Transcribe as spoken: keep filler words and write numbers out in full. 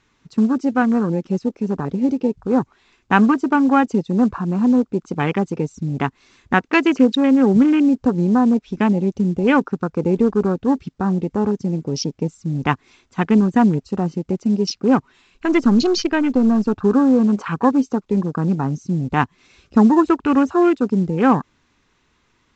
중부지방은 오늘 계속해서 날이 흐리겠고요. 남부지방과 제주는 밤에 하늘빛이 맑아지겠습니다. 낮까지 제주에는 오 밀리미터 미만의 비가 내릴 텐데요. 그 밖에 내륙으로도 빗방울이 떨어지는 곳이 있겠습니다. 작은 우산 외출하실 때 챙기시고요. 현재 점심시간이 되면서 도로 위에는 작업이 시작된 구간이 많습니다. 경부고속도로 서울 쪽인데요.